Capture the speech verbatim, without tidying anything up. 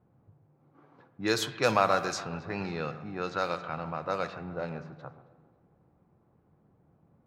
예수께 말하되 선생이여, 이 여자가 가늠하다가 현장에서 잡